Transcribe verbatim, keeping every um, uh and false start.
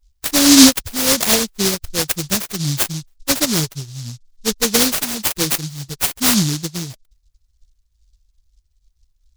Playing with cleared our field towards the destination was a local one, with the wayside station habit strongly developed.